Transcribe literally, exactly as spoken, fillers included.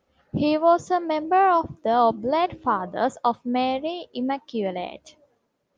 He was a member of the Oblate Fathers of Mary Immaculate.